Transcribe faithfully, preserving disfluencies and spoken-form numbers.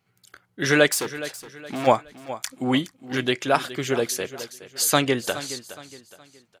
Je l'accepte. Moi, oui, je déclare que je l'accepte. Saint-Gueltas.